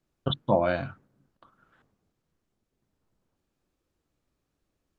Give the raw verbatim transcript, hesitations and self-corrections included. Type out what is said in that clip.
少哎。